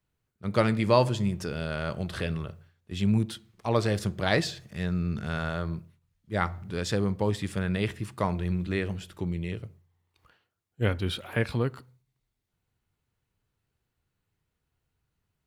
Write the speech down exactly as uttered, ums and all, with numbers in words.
dan kan ik die walvis niet uh, ontgrendelen. Dus je moet, alles heeft een prijs. En uh, ja, ze hebben een positieve en een negatieve kant. En je moet leren om ze te combineren. Ja, dus eigenlijk